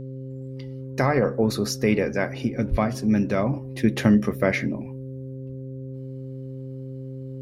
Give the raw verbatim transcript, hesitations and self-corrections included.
Dyer also stated that he advised Mendel to turn professional.